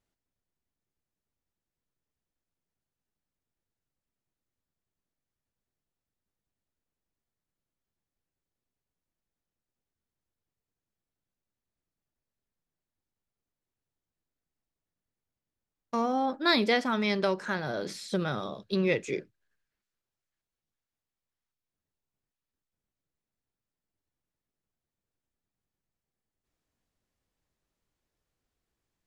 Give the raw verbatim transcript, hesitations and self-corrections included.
哦，那你在上面都看了什么音乐剧？